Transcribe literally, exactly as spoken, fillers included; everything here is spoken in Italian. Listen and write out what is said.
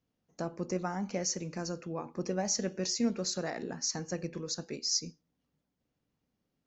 Poteva anche essere in casa tua, poteva essere persino tua sorella, senza che tu lo sapessi.